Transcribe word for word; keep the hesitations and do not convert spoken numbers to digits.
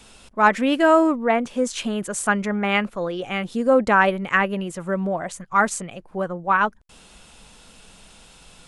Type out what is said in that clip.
Rodrigo rent his chains asunder manfully, and Hugo died in agonies of remorse and arsenic with a wild...